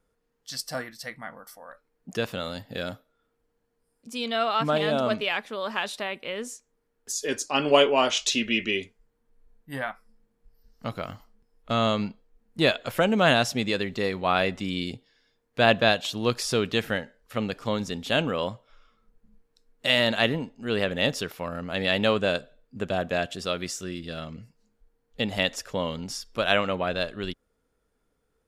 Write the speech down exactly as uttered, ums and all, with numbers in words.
just tell you to take my word for it. Definitely, yeah. Do you know offhand my, um... what the actual hashtag is? It's, it's unwhitewashed T B B. Yeah. Okay. Um, yeah, a friend of mine asked me the other day why the Bad Batch looks so different from the clones in general, and I didn't really have an answer for him. I mean, I know that the Bad Batch is obviously um, enhanced clones, but I don't know why that really